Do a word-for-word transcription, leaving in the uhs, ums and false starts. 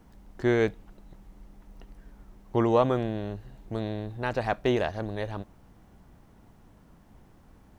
คือกูรู้ว่ามึงมึงน่าจะแฮปปี้แหละถ้ามึงได้ท